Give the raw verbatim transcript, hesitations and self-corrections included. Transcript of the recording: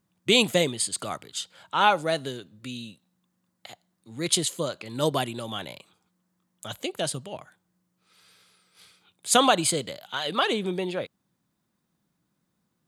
Being famous is garbage. I'd rather be rich as fuck and nobody know my name. I think that's a bar. Somebody said that. I, it might have even been Drake.